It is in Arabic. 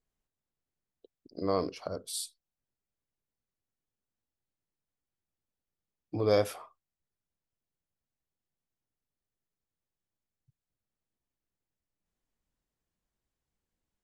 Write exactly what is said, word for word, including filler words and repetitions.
لا مش حارس. مدافع.